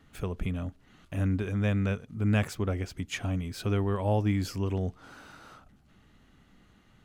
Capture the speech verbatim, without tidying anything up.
Filipino. And and then the, the next would, I guess, be Chinese. So there were all these little